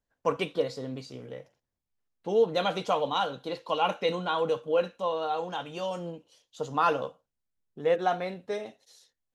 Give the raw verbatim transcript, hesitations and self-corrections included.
¿Por qué quieres ser invisible? Tú ya me has dicho algo mal. Quieres colarte en un aeropuerto, a un avión. Eso es malo. Leer la mente.